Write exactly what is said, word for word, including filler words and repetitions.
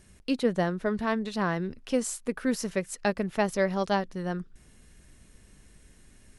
Each of them, from time to time, kissed the crucifix a confessor held out to them.